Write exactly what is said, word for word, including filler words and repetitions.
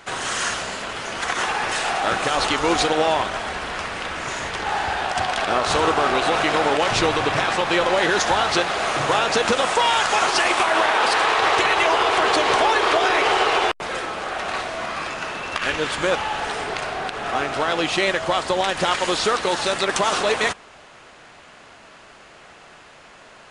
Arkowski moves it along. Now Soderberg was looking over one shoulder, the pass went the other way. Here's Franzen. Franzen to the front. What a save by Rask. Daniel Alfredsson point blank. And then Smith finds Riley Shane across the line, top of the circle, sends it across late.